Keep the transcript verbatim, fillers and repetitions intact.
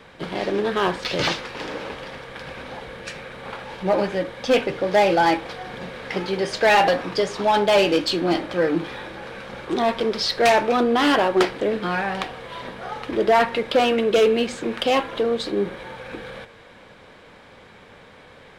I had him in the hospital. What was a typical day like? Could you describe it, just one day that you went through? I can describe one night I went through. All right. The doctor came and gave me some capsules, and